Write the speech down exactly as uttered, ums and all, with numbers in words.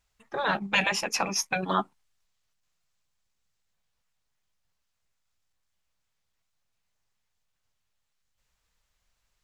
Değil mi? Beleşe çalıştırma.